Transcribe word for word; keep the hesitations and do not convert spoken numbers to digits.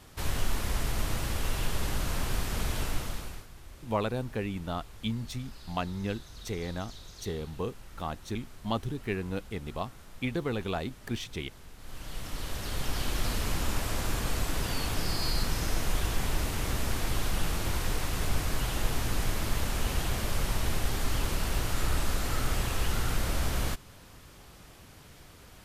വളരാൻ കഴിയുന്ന ഇഞ്ചി, മഞ്ഞൾ, ചേന, ചേമ്പ്, കാച്ചിൽ, മധുരക്കിഴങ്ങ് എന്നിവ ഇടവിളകളായി കൃഷി ചെയ്യാം.